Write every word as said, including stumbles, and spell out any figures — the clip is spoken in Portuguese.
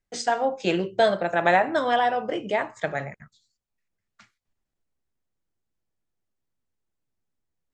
estava o quê? Lutando para trabalhar? Não, ela era obrigada a trabalhar.